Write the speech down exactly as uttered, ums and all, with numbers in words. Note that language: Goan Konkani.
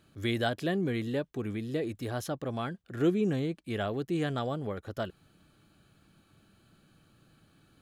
वेदांतल्यान मेळिल्ल्या पुर्विल्ल्या इतिहासाप्रमाण रवी न्हंयेक इरावती ह्या नांवान वळखताले.